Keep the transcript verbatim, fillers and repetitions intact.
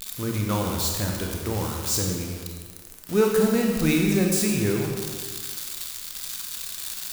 Lady Nollis tapped at the door, saying, "We'll come in, please, and see you."